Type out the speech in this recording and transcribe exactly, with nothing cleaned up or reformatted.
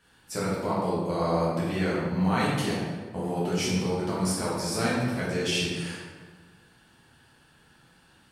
Red Bubble, а, две майки. Вот, очень долго там искал дизайн подходящий.